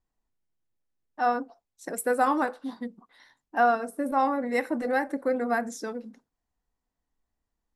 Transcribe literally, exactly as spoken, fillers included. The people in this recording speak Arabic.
اه، ش- استاذ عمر. اه، استاذ عمر بياخد الوقت كله بعد الشغل.